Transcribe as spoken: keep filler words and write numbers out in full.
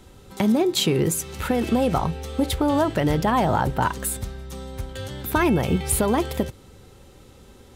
and then choose Print Label, which will open a dialog box. Finally, select the